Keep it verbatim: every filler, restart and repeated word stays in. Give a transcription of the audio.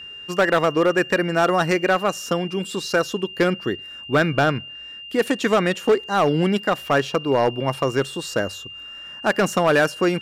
Os da gravadora determinaram a regravação de um sucesso do country, Wham Bam, que efetivamente foi a única faixa do álbum a fazer sucesso. A canção, aliás, foi